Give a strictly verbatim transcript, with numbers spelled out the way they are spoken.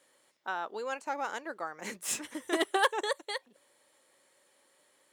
Uh, we want to talk about undergarments.